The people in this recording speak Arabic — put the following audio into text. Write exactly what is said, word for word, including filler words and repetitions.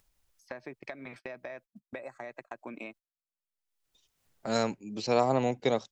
تسافر تكمل فيها باقي باقي حياتك هتكون ايه؟ انا بصراحة انا ممكن